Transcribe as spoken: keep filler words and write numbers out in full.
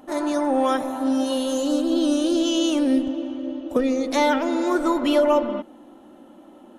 الرحيم قل أعوذ برب